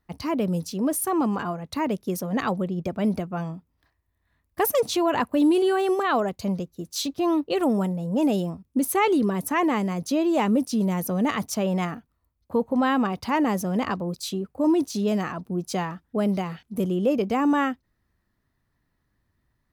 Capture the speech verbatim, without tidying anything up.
mata da miji musamman ma'aurata da ke zaune a wuri daban-daban. Kasancewar akwai miliyoyin ma'auratan da ke cikin irin wannan yanayin, misali mata na Najeriya miji na zaune a China, ko kuma mata na zaune a Bauchi ko miji yana Abuja, wanda dalilai da dama